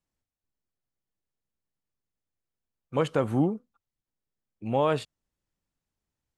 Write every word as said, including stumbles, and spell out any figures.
Moi, je t'avoue, moi,